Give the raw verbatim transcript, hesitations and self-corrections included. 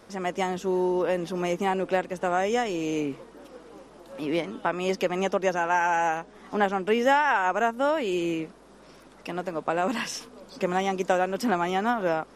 Se metían en su, en su medicina nuclear que estaba ella y, y bien, para mí es que venía todos los días a dar una sonrisa, abrazo y que no tengo palabras. Que me la hayan quitado de la noche a la mañana, o sea...